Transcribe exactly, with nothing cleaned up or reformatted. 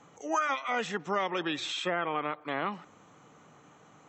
Well, I should probably be saddling up now.